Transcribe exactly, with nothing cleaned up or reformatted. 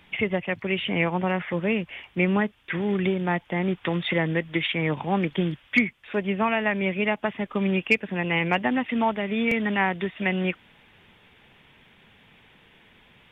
C'est-à-dire que pour les chiens errants dans la forêt, mais moi, tous les matins, ils tombent sur la meute de chiens errants, mais qu'ils puent. Soi-disant, là, la mairie, là, passe un communiqué, parce qu'on en a, madame, la fait mort d'aller, on en a deux semaines,